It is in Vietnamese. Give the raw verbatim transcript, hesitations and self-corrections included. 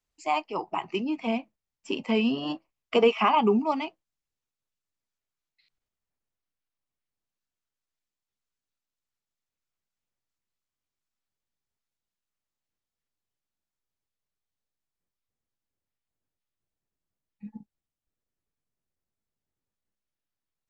sẽ kiểu bản tính như thế. Chị thấy cái đấy khá là đúng luôn ấy.